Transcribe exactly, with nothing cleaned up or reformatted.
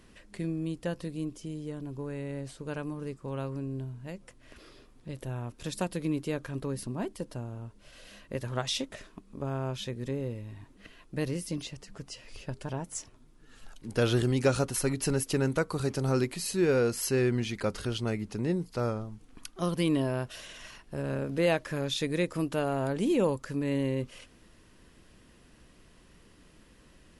Kumitatu gintian goe sugaramordiko lagunek, eta prestatu ginitia kanto izumait, eta eta horasik, ba segure berriz dintxatukutik ataratzen. Eta Jeremy Garat ezagutzen ez tienentako jaiten haldekuzu, ze musika tresna egiten din, eta... Ordin, uh, uh, beak segure konta liok, me...